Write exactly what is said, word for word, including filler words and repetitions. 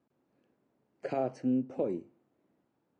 尻川坡